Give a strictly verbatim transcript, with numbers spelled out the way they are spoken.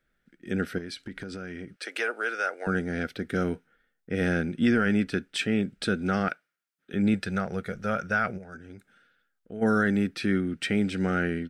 interface, because I to get rid of that warning, I have to go and either I need to change to not I need to not look at that that warning, or I need to change my